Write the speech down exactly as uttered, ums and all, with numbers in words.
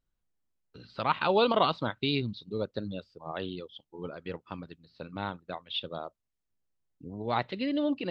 الصراحة أول مرة أسمع فيهم صندوق التنمية الصناعية وصندوق الأمير محمد بن سلمان لدعم الشباب. وأعتقد إنه ممكن